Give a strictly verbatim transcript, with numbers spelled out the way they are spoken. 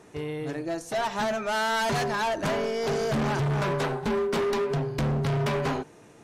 برق السحر مالك عليها